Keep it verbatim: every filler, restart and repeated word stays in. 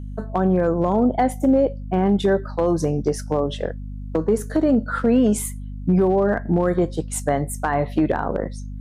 on your loan estimate and your closing disclosure. So this could increase your mortgage expense by a few dollars.